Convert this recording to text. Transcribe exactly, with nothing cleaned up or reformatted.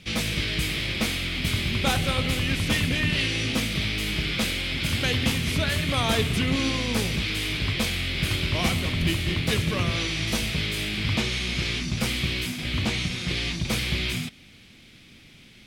But how do you see me? Maybe the same I do, or completely different.